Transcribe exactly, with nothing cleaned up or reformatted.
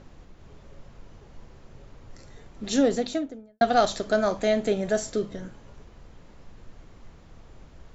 джой зачем ты мне наврал что канал тнт недоступен